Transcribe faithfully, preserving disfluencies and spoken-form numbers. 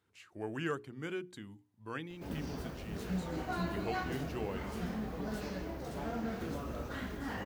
where we are committed to bringing people to Jesus. We hope you enjoy.